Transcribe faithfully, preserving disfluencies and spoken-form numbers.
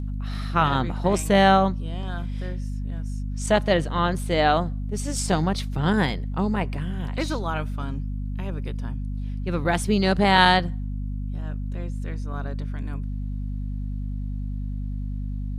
um, wholesale. Yeah, there's yes stuff that is on sale. This is so much fun. Oh my gosh, it's a lot of fun. I have a good time. You have a recipe notepad. Yeah, there's there's a lot of different notepads.